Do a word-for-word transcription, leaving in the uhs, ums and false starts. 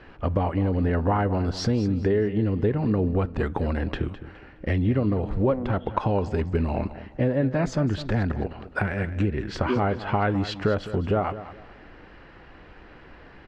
about, you know, when they arrive on the scene, they're, you know, they don't know what they're going into. And you don't know what type of calls they've been on. And and that's understandable. I, I get it. It's a high, highly stressful job.